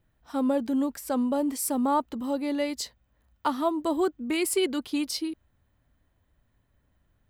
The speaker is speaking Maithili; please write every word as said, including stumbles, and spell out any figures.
हमर दुनुक सम्बन्ध समाप्त भऽ गेल अछि आ हम बहुत बेसी दुखी छी।